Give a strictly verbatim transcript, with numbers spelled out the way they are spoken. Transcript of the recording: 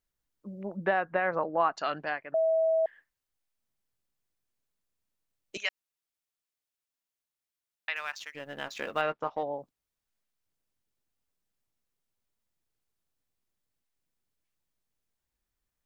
That there's a lot to unpack in yeah. Phytoestrogen and estrogen. That's the whole.